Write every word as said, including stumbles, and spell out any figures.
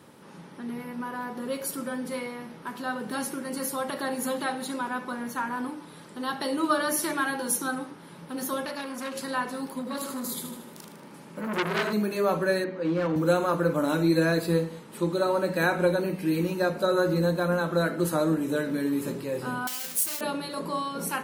અને મારા દરેક સ્ટુડન્ટ જે આટલા બધા સ્ટુડન્ટ છે સો ટકા રિઝલ્ટ આવ્યું છે મારા શાળાનું અને આ પહેલું વર્ષ છે મારા દસમાનું અને સો ટકા રિઝલ્ટ છે. આજે હું ખૂબ જ ખુશ છું. ગુજરાતી મીડિયમ આપણે અહીંયા ઉમરામાં આપણે ભણાવી રહ્યા છે. છોકરાઓને કયા પ્રકારની ટ્રેનિંગ આપતા હતા જેના કારણે આપણે આટલું સારું રિઝલ્ટ મેળવી શક્યા છીએ? સર અમે લોકો